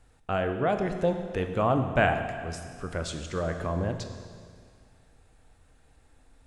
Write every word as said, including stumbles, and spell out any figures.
I rather think they've gone back, was the professor's dry comment.